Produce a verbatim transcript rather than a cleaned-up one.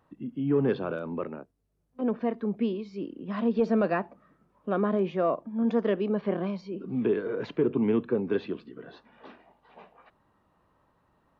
I, I on és ara en Bernat? Han ofert un pis i ara hi és amagat. La mare i jo no ens atrevim a fer res i... Bé, espera't un minut que endreci els llibres.